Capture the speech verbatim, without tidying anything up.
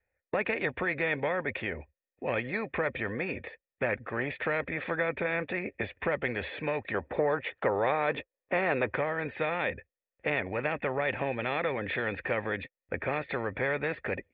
Like at your pregame barbecue. While you prep your meat, that grease trap you forgot to empty is prepping to smoke your porch, garage, and the car inside. And without the right home and auto insurance coverage, the cost to repair this could